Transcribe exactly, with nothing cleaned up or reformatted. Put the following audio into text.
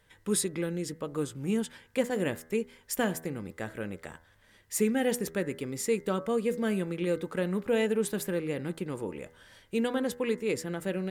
που συγκλονίζει παγκοσμίως και θα γραφτεί στα αστυνομικά χρονικά. Σήμερα στις πέντε και μισή το απόγευμα η ομιλία του Ουκρανού Προέδρου στο Αυστραλιανό Κοινοβούλιο. Οι Ηνωμένες Πολιτείες αναφέρουν